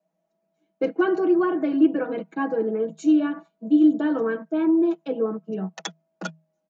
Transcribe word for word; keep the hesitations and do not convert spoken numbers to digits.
Per quanto riguarda il libero mercato dell'energia, Vilda lo mantenne e lo ampliò.